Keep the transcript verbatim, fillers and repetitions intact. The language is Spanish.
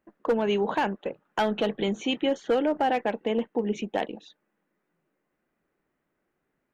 como dibujante, aunque al principio solo para carteles publicitarios.